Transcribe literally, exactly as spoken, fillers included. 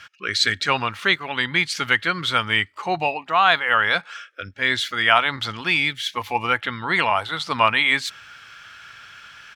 Police say Tillman frequently meets the victims in the Cobalt Drive area and pays for the items and leaves before the victim realizes the money is